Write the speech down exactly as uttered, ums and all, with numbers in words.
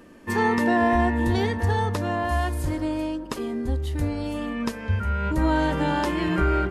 Little bird, little bird, sitting in the tree. What are you